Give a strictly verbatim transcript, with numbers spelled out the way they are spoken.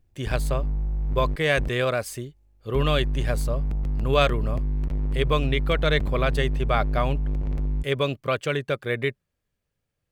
ଇତିହାସ, ବକେୟା ଦେୟ ରାଶି, ଋଣ ଇତିହାସ, ନୂଆ ଋଣ, ଏବଂ ନିକଟରେ ଖୋଲାଯାଇଥିବା ଆକାଉଣ୍ଟ ଏବଂ ପ୍ରଚଳିତ କ୍ରେଡିଟ୍